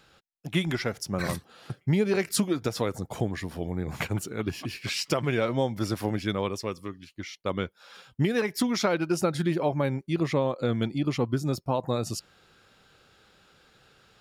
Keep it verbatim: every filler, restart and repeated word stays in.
Gegen Geschäftsmännern. Mir direkt zuge... Das war jetzt eine komische Formulierung, ganz ehrlich. Ich stammel ja immer ein bisschen vor mich hin, aber das war jetzt wirklich Gestammel. Mir direkt zugeschaltet ist natürlich auch mein irischer, äh, mein irischer Businesspartner. Es ist